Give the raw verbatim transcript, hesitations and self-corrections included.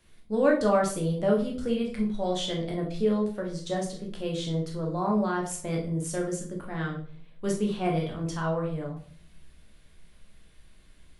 Lord Darcy, though he pleaded compulsion and appealed for his justification to a long life spent in the service of the crown, was beheaded on Tower Hill.